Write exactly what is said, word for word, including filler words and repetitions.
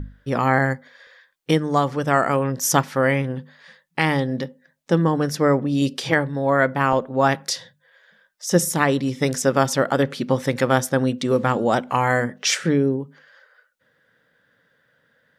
We are in love with our own suffering and the moments where we care more about what society thinks of us or other people think of us than we do about what our true